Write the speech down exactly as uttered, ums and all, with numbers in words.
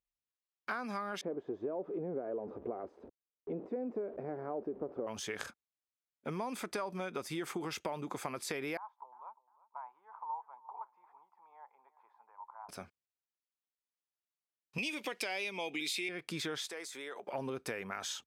Aanhangers hebben ze zelf in hun weiland geplaatst. In Twente herhaalt dit patroon zich. Een man vertelt me dat hier vroeger spandoeken van het C D A stonden, maar hier gelooft men collectief niet meer in de Christen-Democraten. Nieuwe partijen mobiliseren kiezers steeds weer op andere thema's.